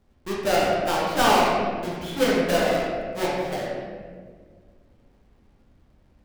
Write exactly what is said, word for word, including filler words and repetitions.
一个老少一片的过程。